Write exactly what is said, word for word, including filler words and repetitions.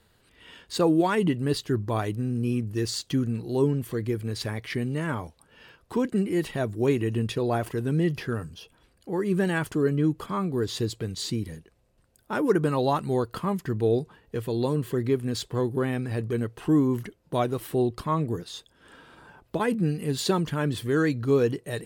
So why did Mister Biden need this student loan forgiveness action now? Couldn't it have waited until after the midterms, or even after a new Congress has been seated? I would have been a lot more comfortable if a loan forgiveness program had been approved by the full Congress. Biden is sometimes very good at